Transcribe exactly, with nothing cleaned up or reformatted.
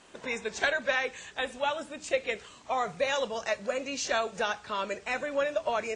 The Cheddar Bay, as well as the chicken, are available at wendy show dot com, and everyone in the audience